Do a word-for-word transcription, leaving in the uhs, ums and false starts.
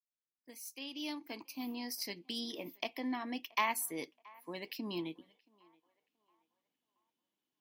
The stadium continues to be an economic asset for the community.